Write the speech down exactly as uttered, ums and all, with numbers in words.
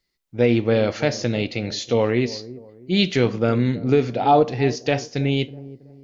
They were fascinating stories. Each of them lived out his destiny